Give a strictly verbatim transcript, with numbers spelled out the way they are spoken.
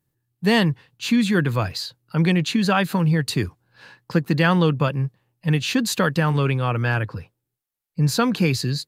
Then, choose your device. I'm going to choose iPhone here too. Click the download button, and it should start downloading automatically. In some cases,